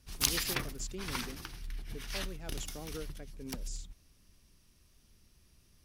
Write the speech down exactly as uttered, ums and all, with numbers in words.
ignition of a steam engine would probably have a stronger effect than this.